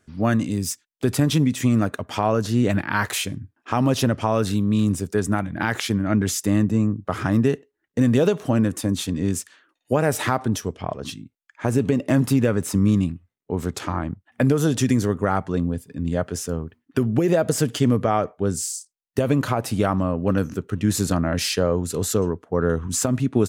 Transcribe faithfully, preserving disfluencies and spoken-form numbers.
One is the tension between like apology and action. How much an apology means if there's not an action and understanding behind it. And then the other point of tension is what has happened to apology? Has it been emptied of its meaning over time? And those are the two things we're grappling with in the episode. The way the episode came about was Devin Katayama, one of the producers on our show, who's also a reporter, who some people